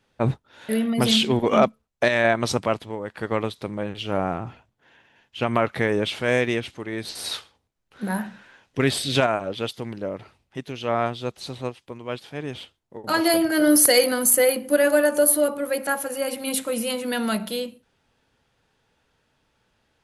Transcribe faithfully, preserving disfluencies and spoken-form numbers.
Eu Mas, imagino o, que a, sim. é, mas a parte boa é que agora também já, já marquei as férias, por isso, Vá. por isso já, já estou melhor. E tu já, já, já sabes para onde vais de férias? Ou vais Olha, ficar por ainda cá? não sei, não sei. Por agora estou só a aproveitar a fazer as minhas coisinhas mesmo aqui.